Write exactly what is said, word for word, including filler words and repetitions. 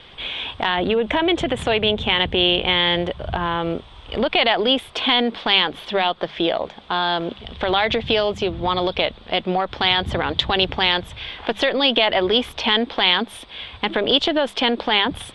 Uh, you would come into the soybean canopy and um, look at at least ten plants throughout the field. Um, for larger fields, you want to look at, at more plants, around twenty plants, but certainly get at least ten plants. And from each of those ten plants,